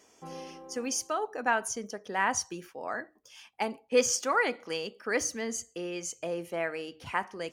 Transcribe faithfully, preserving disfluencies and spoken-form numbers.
So we spoke about Sinterklaas before, and historically, Christmas is a very Catholic